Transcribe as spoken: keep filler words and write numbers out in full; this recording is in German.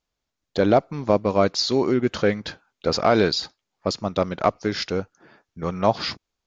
Der Lappen war bereits so ölgetränkt, dass alles, was man damit abwischte, nur noch schmutziger wurde.